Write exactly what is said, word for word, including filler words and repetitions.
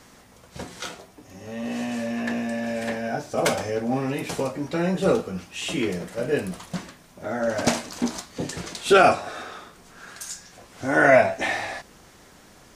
And I thought I had one of these fucking things open. Shit, I didn't. Alright. So, alright.